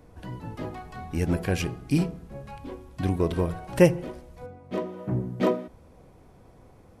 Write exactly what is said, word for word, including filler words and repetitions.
Jedna kaže i, druga odgovara te.